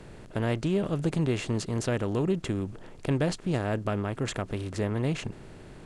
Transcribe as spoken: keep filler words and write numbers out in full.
An idea of the conditions inside a loaded tube can best be had by microscopic examination.